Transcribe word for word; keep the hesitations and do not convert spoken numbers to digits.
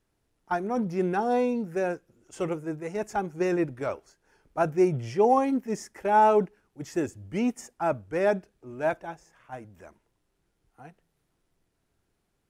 I'm not denying the sort of that they had some valid goals, but they joined this crowd which says beets are bad, let us hide them. Right?